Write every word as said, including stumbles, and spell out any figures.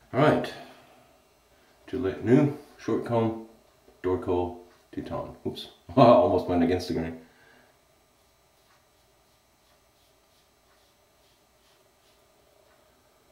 Alright, Gillette new short comb, Dorco Teton. Oops, I almost went against the grain.